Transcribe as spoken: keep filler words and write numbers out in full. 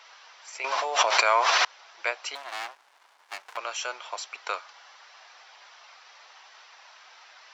Sing Hoe Hotel, Betty Connection Hospital.